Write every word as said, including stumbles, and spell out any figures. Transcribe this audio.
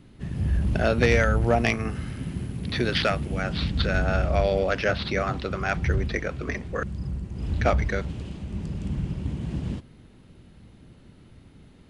Uh, they are running to the southwest. Uh, I'll adjust you onto them after we take out the main port. Copy, Cook.